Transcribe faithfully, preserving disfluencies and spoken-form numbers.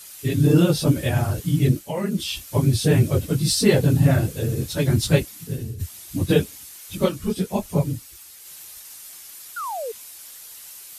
ledere, som er i en orange-organisering, og, og de ser den her øh, tre gange tre øh, model, så går det pludselig op for dem.